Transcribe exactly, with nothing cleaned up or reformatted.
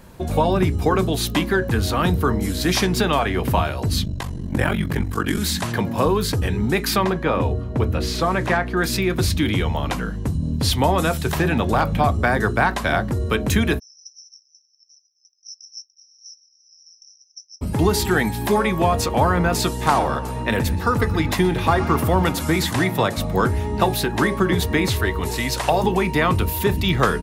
Quality portable speaker designed for musicians and audiophiles. Now you can produce, compose, and mix on the go with the sonic accuracy of a studio monitor. Small enough to fit in a laptop bag or backpack, but two to blistering forty watts R M S of power, and its perfectly tuned high-performance bass reflex port helps it reproduce bass frequencies all the way down to fifty hertz.